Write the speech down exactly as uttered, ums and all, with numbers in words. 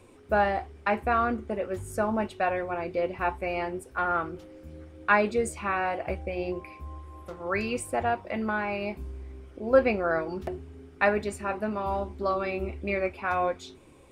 but I found that it was so much better when I did have fans. Um, I just had, I think, three set up in my living room. I would just have them all blowing near the couch.